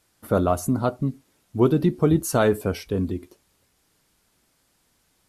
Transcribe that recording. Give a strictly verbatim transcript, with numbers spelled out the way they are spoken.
verlassen hatten, wurde die Polizei verständigt.